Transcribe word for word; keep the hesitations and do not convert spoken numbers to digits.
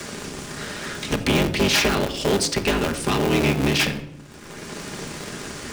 The B M P shell holds together following ignition.